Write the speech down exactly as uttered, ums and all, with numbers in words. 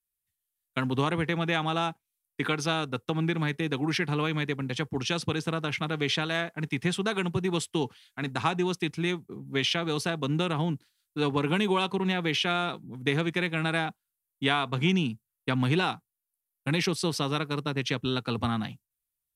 कारण बुधवार पेठेमध्ये आम्हाला तिकडचा दत्त मंदिर माहिती आहे, दगडूशेठ हलवाई माहिती आहे, पण त्याच्या पुढच्याच परिसरात असणारं वेश्यालय आणि तिथे सुद्धा गणपती बसतो आणि दहा दिवस तिथले वेश्या व्यवसाय बंद राहून वर्गणी गोळा करून या वेश्या देहविक्रय करणाऱ्या या भगिनी, या महिला गणेशोत्सव साजरा करतात याची आपल्याला कल्पना नाही.